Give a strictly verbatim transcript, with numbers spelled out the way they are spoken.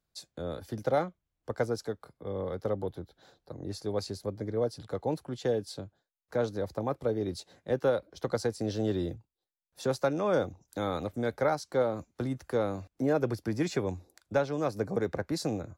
э, фильтра, показать, как э, это работает. Там, если у вас есть водонагреватель, как он включается, каждый автомат проверить. Это что касается инженерии. Все остальное, э, например, краска, плитка, не надо быть придирчивым. Даже у нас в договоре прописано,